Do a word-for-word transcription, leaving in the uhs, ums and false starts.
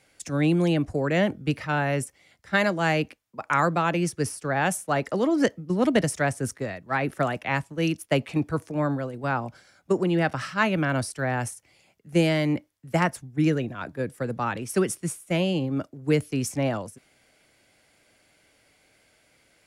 extremely important because kind of like our bodies with stress, like a little bit, a little bit of stress is good, right? For like athletes, they can perform really well. But when you have a high amount of stress, then that's really not good for the body. So it's the same with these snails.